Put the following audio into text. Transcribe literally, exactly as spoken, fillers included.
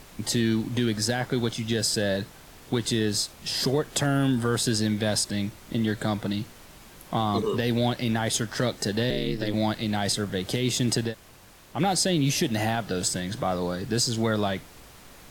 to do exactly what you just said, which is short-term versus investing in your company. Um, mm-hmm. They want a nicer truck today. They want a nicer vacation today. I'm not saying you shouldn't have those things, by the way. This is where, like,